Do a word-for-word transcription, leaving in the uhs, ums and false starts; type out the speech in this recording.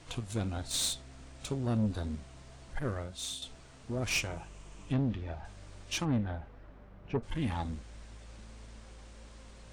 to Venice, to London, Paris, Russia, India, China, Japan.